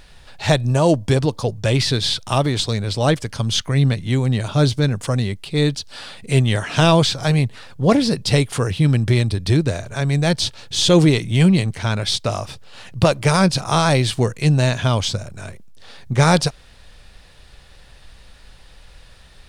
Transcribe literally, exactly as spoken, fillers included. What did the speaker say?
had no biblical basis, obviously, in his life to come scream at you and your husband in front of your kids in your house. I mean, what does it take for a human being to do that? I mean, that's Soviet Union kind of stuff. But God's eyes were in that house that night. God's